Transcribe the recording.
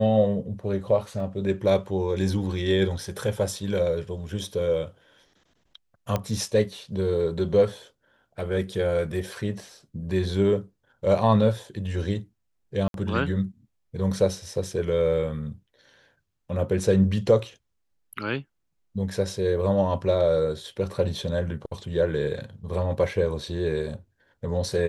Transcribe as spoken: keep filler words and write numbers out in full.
on, on pourrait croire que c'est un peu des plats pour les ouvriers, donc c'est très facile. euh, donc juste euh, un petit steak de, de bœuf avec euh, des frites, des œufs, euh, un œuf et du riz et un peu de Ouais, légumes. Et donc ça, c'est- ça c'est le, on appelle ça une bitoque. ouais. Donc ça c'est vraiment un plat euh, super traditionnel du Portugal et vraiment pas cher aussi. Et, mais bon, c'est